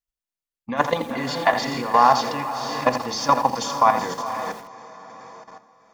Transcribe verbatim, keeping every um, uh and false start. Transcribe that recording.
Nothing is as elastic as the silk of a spider.